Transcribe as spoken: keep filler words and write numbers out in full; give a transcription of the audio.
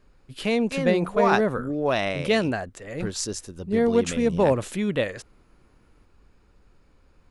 We came to Banquet River way again that day, persisted the near which we abode a few days.